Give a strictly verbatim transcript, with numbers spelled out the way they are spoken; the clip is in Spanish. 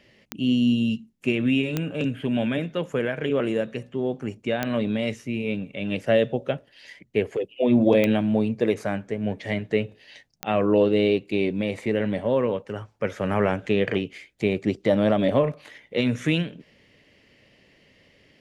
Y que bien en su momento fue la rivalidad que estuvo Cristiano y Messi en, en esa época, que fue muy buena, muy interesante. Mucha gente habló de que Messi era el mejor, otras personas hablaban que, Ri- que Cristiano era mejor. En fin,